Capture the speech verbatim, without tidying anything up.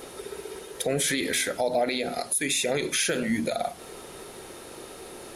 同时也是澳大利亚最享有盛誉的